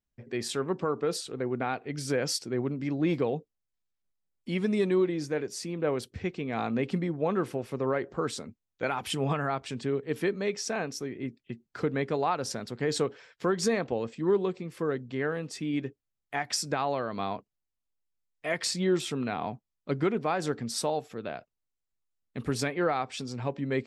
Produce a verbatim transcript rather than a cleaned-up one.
they serve a purpose or they would not exist. They wouldn't be legal. Even the annuities that it seemed I was picking on, they can be wonderful for the right person. That option one or option two, if it makes sense, it, it could make a lot of sense. Okay. So for example, if you were looking for a guaranteed X dollar amount, X years from now, a good advisor can solve for that and present your options and help you make